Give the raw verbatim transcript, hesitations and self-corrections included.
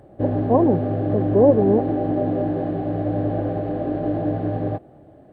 Oh, it's building it.